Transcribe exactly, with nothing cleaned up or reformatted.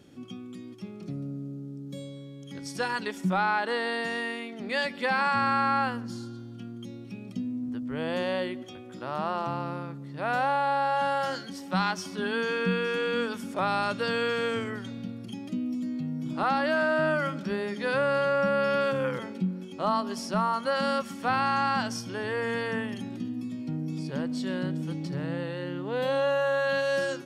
Constantly fighting against the break the clock, and faster, farther, higher and bigger, always on the fast lane, searching for tailwind.